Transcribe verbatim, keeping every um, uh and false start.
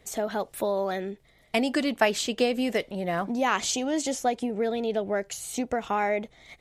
so helpful. And any good advice she gave you that, you know? Yeah, she was just like, you really need to work super hard